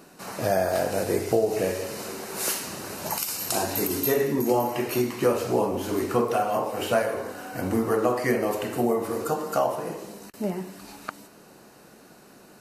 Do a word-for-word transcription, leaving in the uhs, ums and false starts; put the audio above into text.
uh, that he bought it. And he didn't want to keep just one, so he put that up for sale. And we were lucky enough to go in for a cup of coffee. Yeah.